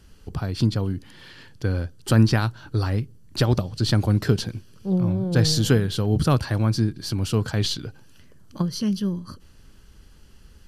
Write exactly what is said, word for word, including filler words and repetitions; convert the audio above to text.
派性教育的专家来教导这相关课程。哦嗯、在十岁的时候，我不知道台湾是什么时候开始的。哦，现在就